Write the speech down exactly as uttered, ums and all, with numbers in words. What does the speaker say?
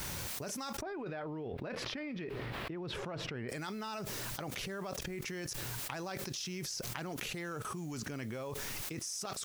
Let's not play with that rule. Let's change it. It was frustrating. And I'm not, a, I don't care about the Patriots. I like the Chiefs. I don't care who was going to go. It sucks